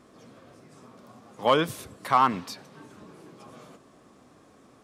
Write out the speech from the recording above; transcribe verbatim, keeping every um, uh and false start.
Rolf Kahnt.